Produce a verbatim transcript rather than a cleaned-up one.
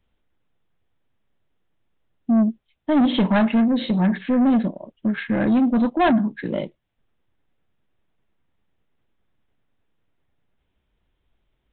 嗯，那你喜欢平时喜欢吃那种就是英国的罐头之类的？